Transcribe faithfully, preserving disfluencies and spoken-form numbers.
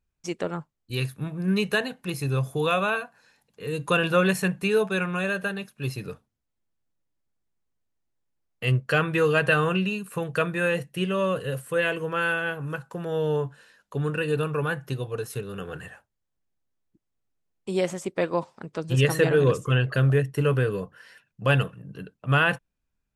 Explícito, ¿no? Y ex- ni tan explícito, jugaba eh, con el doble sentido, pero no era tan explícito. En cambio, Gata Only fue un cambio de estilo, eh, fue algo más, más como, como un reggaetón romántico, por decirlo de una manera. Y ese sí pegó, entonces Y ese cambiaron el pegó, con estilo. el cambio de estilo pegó. Bueno, más